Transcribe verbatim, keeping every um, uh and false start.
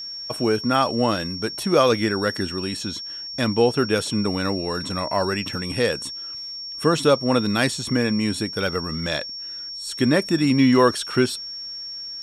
with not one, but two Alligator Records releases, and both are destined to win awards and are already turning heads. First up, one of the nicest men in music that I've ever met. Schenectady, New York's Chris